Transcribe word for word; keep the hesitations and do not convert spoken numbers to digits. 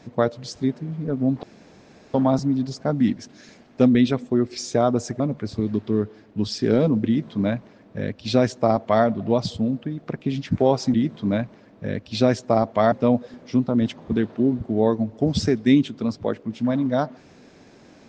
no quarto distrito e vamos tomar as medidas cabíveis. Também já foi oficiada a segunda pessoa, o doutor Luciano Brito, né, é, que já está a par do, do assunto e para que a gente possa, Brito, né, é, que já está a par, então, juntamente com o Poder Público, o órgão concedente do transporte público de Maringá,